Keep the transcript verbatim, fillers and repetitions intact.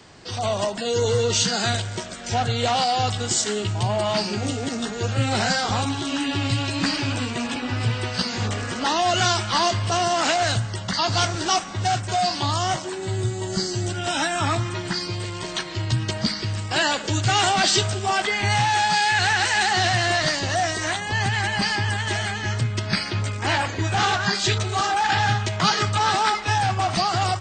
खामोश है फरियाद से मामूर है हम, नाला आता है अगर लब पे तो माजूर है हम। ऐ खुदा शिकवा दे